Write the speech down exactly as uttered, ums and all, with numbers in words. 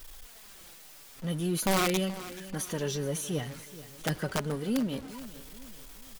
Надеюсь, не рояль, насторожилась я, так как одно время